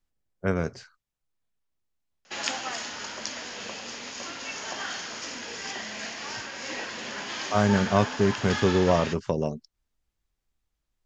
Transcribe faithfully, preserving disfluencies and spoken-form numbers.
Evet. Aynen update metodu vardı falan.